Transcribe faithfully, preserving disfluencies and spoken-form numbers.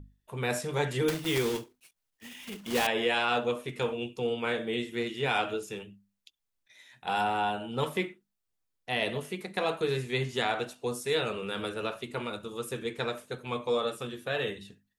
começa a invadir o rio. E aí a água fica um tom mais, meio esverdeado, assim. Ah, não fica, é, não fica aquela coisa esverdeada tipo oceano, né? Mas ela fica, ma- você vê que ela fica com uma coloração diferente.